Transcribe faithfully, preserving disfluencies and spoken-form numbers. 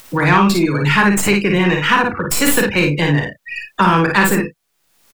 around you and how to take it in and how to participate in it um, as it